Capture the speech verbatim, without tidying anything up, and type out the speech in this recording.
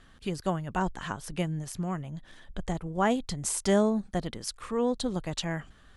He is going about the house again this morning, but that white and still that it is cruel to look at her.